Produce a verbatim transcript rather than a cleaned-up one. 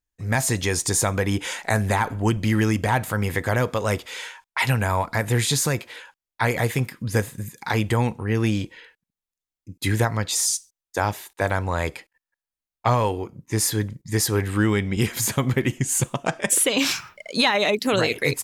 messages to somebody, and that would be really bad for me if it got out. But like, I don't know. I, there's just like, I, I think that I don't really do that much stuff that I'm like, oh, this would this would ruin me if somebody saw it. Same. Yeah, I, I totally right. agree. It's,